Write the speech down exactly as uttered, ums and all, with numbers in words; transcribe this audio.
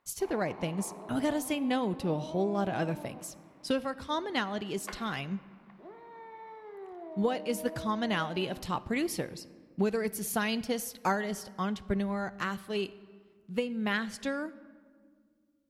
to the right things, and we gotta say no to a whole lot of other things. So if our commonality is time, what is the commonality of top producers? Whether it's a scientist, artist, entrepreneur, athlete, they master